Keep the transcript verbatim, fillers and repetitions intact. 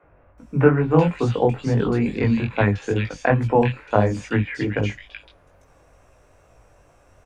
The result was ultimately indecisive and both sides retreated.